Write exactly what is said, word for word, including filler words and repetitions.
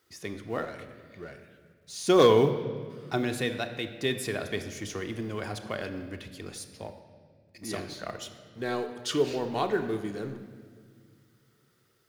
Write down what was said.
these things work. Right, right. So I'm going to say that they did say that's based on a true story, even though it has quite a ridiculous plot in some yes. regards. Now, to a more modern movie then.